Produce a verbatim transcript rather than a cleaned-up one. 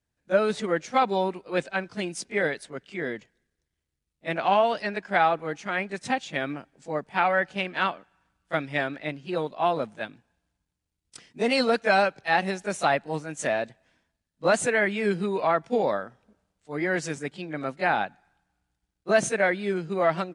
Those who were troubled with unclean spirits were cured. And all in the crowd were trying to touch him, for power came out from him and healed all of them. Then he looked up at his disciples and said, "Blessed are you who are poor, for yours is the kingdom of God. Blessed are you who are hungry,